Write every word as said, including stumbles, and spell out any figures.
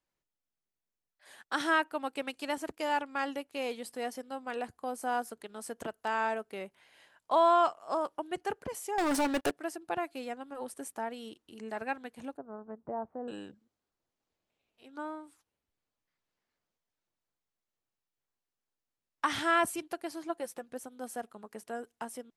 Ajá, como que me quiere hacer quedar mal de que yo estoy haciendo mal las cosas o que no sé tratar o que... O, o, o meter presión, o sea, meter presión para que ya no me guste estar y, y largarme, que es lo que normalmente hace el... Y no... Ajá, siento que eso es lo que está empezando a hacer, como que está haciendo